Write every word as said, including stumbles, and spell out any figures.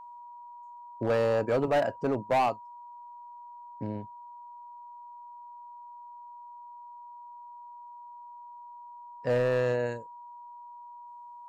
وبيقعدوا بقى يقتلوا في بعض. مم. آه